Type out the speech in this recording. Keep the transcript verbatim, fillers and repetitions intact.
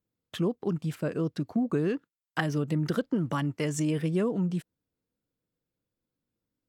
Club und die verirrte Kugel, also dem dritten Band der Serie um die